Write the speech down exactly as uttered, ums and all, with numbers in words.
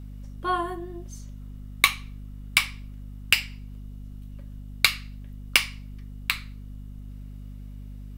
buns.